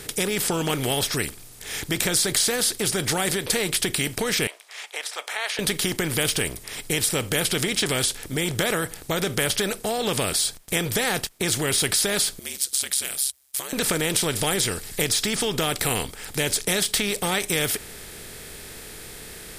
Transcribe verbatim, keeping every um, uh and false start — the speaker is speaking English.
any firm on Wall Street. Because success is the drive it takes to keep pushing. It's the passion to keep investing. It's the best of each of us made better by the best in all of us. And that is where success meets success. Find a financial advisor at stifel dot com. That's S T I F